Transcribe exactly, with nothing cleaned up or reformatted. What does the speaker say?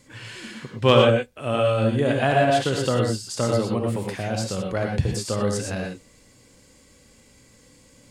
But uh, yeah, Ad Astra stars stars a wonderful cast. Uh, Brad Pitt stars at